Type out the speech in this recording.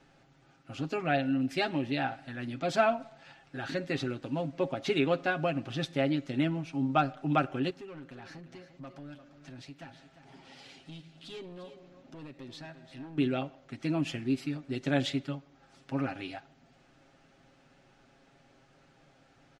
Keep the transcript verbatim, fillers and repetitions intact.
Nosotros la anunciamos ya el año pasado, la gente se lo tomó un poco a chirigota. Bueno, pues este año tenemos un, bar, un barco eléctrico en el que la gente va a poder transitar. ¿Y quién no puede pensar en un Bilbao que tenga un servicio de tránsito por la ría?